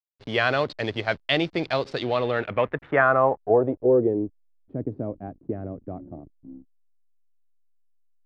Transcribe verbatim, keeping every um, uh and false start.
piano. And if you have anything else that you want to learn about the piano or the organ, check us out at piano dot com.